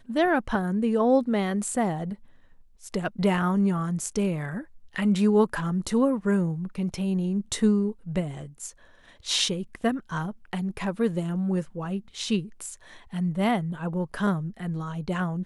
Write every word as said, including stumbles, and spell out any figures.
Thereupon the old man said, "Step down yon stair, and you will come to a room containing two beds. Shake them up and cover them with white sheets, and then I will come and lie down